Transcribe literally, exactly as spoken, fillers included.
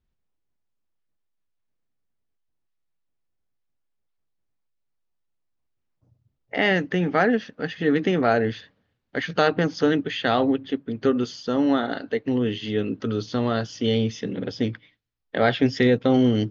É, tem vários, acho que já vi tem vários. Acho que eu tava pensando em puxar algo tipo introdução à tecnologia, introdução à ciência, né? Assim, eu acho que não seria tão